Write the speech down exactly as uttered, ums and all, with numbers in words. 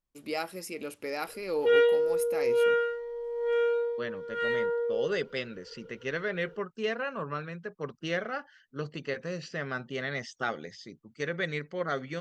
los viajes y el hospedaje o, o cómo está eso? Bueno, te comento, todo depende. Si te quieres venir por tierra, normalmente por tierra los tiquetes se mantienen estables. Si tú quieres venir por avión,